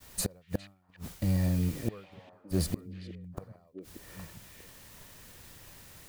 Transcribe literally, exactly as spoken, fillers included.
that I've done, and work just getting put out.